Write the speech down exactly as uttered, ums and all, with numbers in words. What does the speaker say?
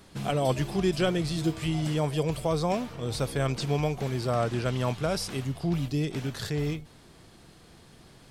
Alors du coup les jams existent depuis environ trois ans, euh, ça fait un petit moment qu'on les a déjà mis en place et du coup l'idée est de créer